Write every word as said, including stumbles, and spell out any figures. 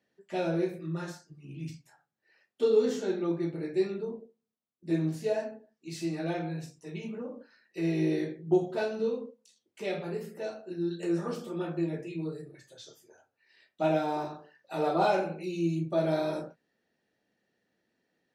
cada vez más nihilista. Todo eso es lo que pretendo denunciar y señalar en este libro, eh, buscando que aparezca el, el rostro más negativo de nuestra sociedad, para alabar y para